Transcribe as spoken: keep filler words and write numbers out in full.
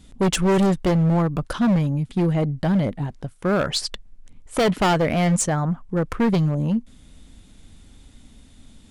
which would have been more becoming if you had done it at the first," said Father Anselm reprovingly.